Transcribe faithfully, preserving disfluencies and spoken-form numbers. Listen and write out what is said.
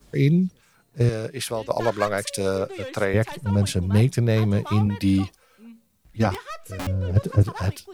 in uh, is wel de allerbelangrijkste uh, traject om mensen mee te nemen in die, ja, uh, het, het, het